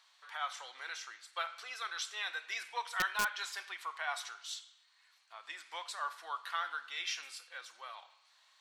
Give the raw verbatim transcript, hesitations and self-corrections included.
pastoral ministries. But please understand that these books are not just simply for pastors. Uh, these books are for congregations as well.